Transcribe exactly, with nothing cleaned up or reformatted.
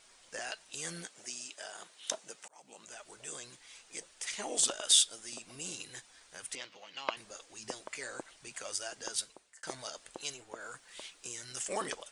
that in the uh, the problem that we're doing, it tells us the mean of ten point nine, but we don't care because that doesn't come up anywhere in the formula.